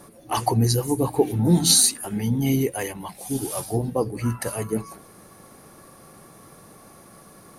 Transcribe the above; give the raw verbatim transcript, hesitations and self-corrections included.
Akomeza avuga ko umunsi amenyeye aya makuru agomba guhita ajya ku